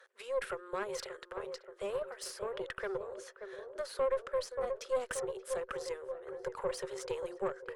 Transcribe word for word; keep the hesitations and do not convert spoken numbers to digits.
Viewed from my standpoint, they are sordid criminals. The sort of person that T X meets, I presume, in the course of his daily work.